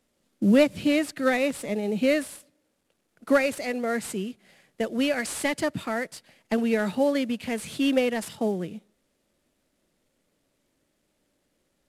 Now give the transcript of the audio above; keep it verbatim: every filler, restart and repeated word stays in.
with his grace and in his grace and mercy, that we are set apart and we are holy because he made us holy.